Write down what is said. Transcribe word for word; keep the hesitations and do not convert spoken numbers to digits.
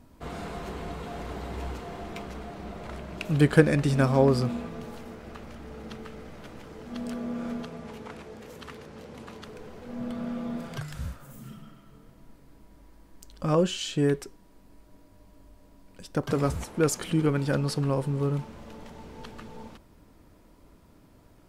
Und wir können endlich nach Hause. Oh shit. Ich glaube, da wäre es klüger, wenn ich andersrum laufen würde.